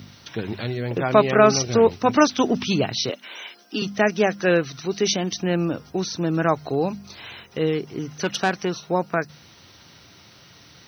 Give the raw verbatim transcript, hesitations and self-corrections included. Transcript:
ani rękami, po prostu, ani po prostu upija się. I tak jak w dwa tysiące ósmym roku co czwarty chłopak